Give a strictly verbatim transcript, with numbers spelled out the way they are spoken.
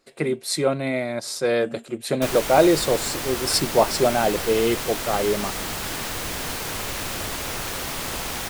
descripciones, eh, descripciones locales o situacionales de época y demás.